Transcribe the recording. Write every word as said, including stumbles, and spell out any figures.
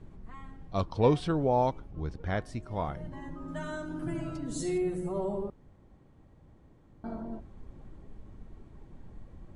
A Closer Walk with Patsy Cline.